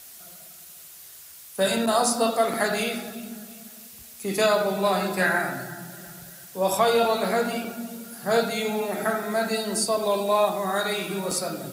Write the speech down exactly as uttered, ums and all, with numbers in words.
فإن أصدق الحديث كتاب الله تعالى، وخير الهدي هدي محمد صلى الله عليه وسلم،